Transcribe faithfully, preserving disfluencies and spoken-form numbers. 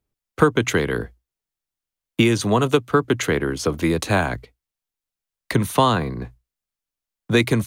Perpetrator. He is one of the perpetrators of the attack. Confine. They confined